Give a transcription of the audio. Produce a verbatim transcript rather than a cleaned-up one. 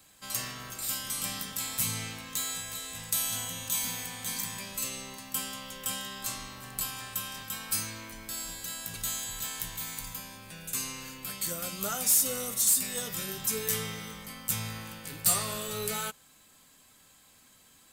Got myself just the other day, and all I